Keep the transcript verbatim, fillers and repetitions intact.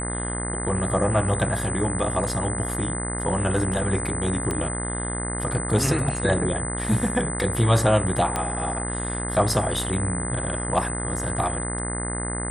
وكنا قررنا ان هو كان اخر يوم بقى خلاص هنطبخ فيه، فقلنا لازم نعمل الكميه دي كلها. فكانت قصه احزاب يعني. كان في مثلا بتاع خمسة وعشرين واحده مثلا اتعملت.